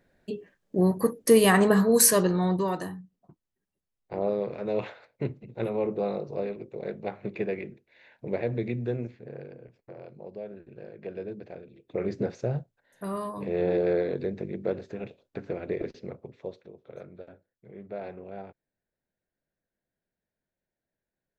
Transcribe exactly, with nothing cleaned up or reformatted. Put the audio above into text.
وكنت يعني مهووسة بالموضوع ده. اه انا انا برضو انا صغير كنت بحب اعمل كده جدا. وبحب جدا في في موضوع الجلادات بتاع الكراريس نفسها. اه. آه، اللي انت تجيب بقى الاستيكر اللي تكتب عليه اسمك والفصل والكلام ده، تجيب بقى انواع